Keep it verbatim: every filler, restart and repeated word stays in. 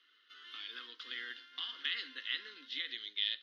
Alright, level cleared. Oh man, the end of the G I didn't even get.